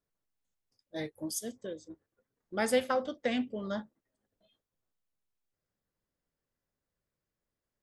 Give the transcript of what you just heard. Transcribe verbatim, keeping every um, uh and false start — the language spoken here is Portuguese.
É, com certeza. Mas aí falta o tempo, né?